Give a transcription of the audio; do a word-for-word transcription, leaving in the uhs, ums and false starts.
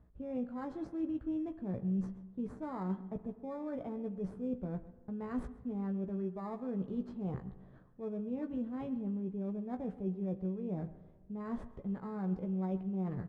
Peering cautiously between the curtains, he saw, at the forward end of the sleeper, a masked man with a revolver in each hand, while the mirror behind him revealed another figure at the rear, masked and armed in like manner.